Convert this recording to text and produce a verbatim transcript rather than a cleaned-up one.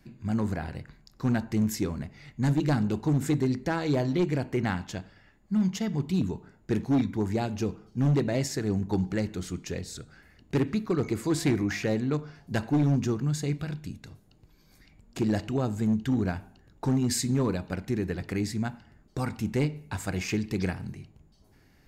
Manovrare con attenzione, navigando con fedeltà e allegra tenacia. Non c'è motivo per cui il tuo viaggio non debba essere un completo successo, per piccolo che fosse il ruscello da cui un giorno sei partito. Che la tua avventura con il Signore a partire dalla cresima porti te a fare scelte grandi.